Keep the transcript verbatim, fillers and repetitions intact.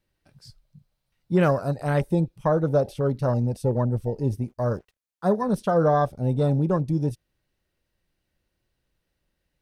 You know, and, and I think part of that storytelling that's so wonderful is the art. I want to start off, and again, we don't do this